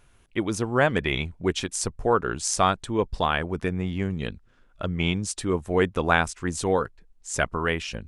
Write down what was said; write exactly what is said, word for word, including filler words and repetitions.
It was a remedy which its supporters sought to apply within the Union, a means to avoid the last resort, separation.